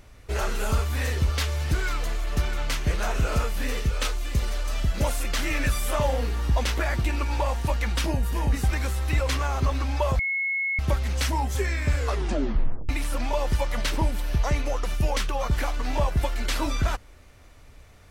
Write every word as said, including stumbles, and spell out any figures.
And I love it, and I love it. Once again it's on, I'm back in the motherfucking booth. These niggas still lying, I'm the motherfucking truth. I do need some motherfucking proof. I ain't want the four door, I cop the motherfucking coupe.